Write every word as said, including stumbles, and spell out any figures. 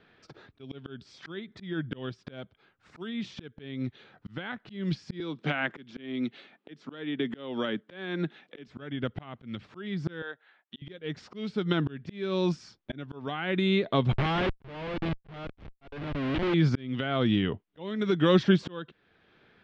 delivered straight to your doorstep, free shipping, vacuum sealed packaging. It's ready to go right then. It's ready to pop in the freezer. You get exclusive member deals and a variety of high quality products at an amazing value. Going to the grocery store